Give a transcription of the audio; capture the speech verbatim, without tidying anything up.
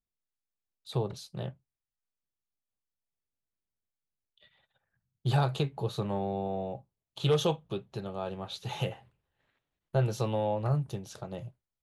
そうですね。いや、結構その、キロショップっていうのがありまして、なんでその、なんていうんですかね。